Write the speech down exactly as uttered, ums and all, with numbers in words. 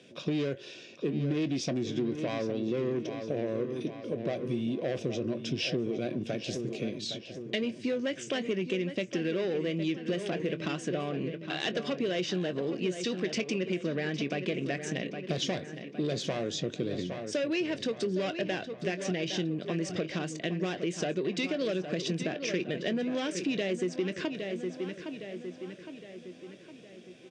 clear. It may be something to do with viral load, or but the authors are not too sure that that in fact is the case. And if you're less likely to get infected at all, then you're less likely to pass it on. At the population level, you're still protecting the people around you by getting vaccinated. That's right. Less virus circulating. So we have talked a lot about vaccination on this podcast, and rightly so, but we do get a lot of questions about treatment. And in the last few days, there's been a couple days, there's been a couple days, there's been a couple days, there's been a couple days.